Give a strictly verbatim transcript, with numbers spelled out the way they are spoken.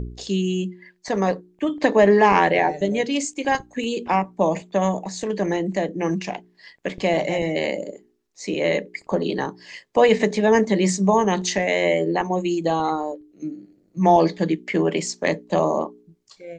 parchi, insomma, tutta quell'area Bello. avveniristica qui a Porto assolutamente non c'è, perché è, sì, è piccolina. Poi effettivamente a Lisbona c'è la movida mh, molto di più rispetto. Sì.